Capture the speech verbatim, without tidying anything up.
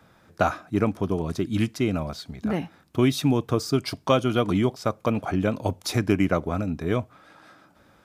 이런 보도가 어제 일제히 나왔습니다. 네. 도이치모터스 주가 조작 의혹 사건 관련 업체들이라고 하는데요.